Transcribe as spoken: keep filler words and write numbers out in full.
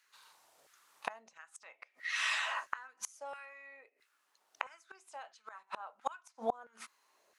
Fantastic. Um, so as we start to wrap up, what's one